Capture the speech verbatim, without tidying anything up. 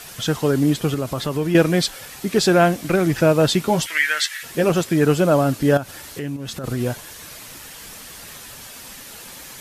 Consejo de Ministros del pasado viernes y que serán realizadas y construidas en los astilleros de Navantia en nuestra ría.